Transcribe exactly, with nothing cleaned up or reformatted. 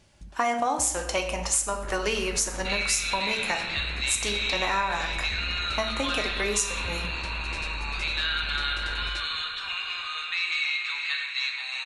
I have also taken to smoke the leaves of the Nux vomica, steeped in arak, and think it agrees with me.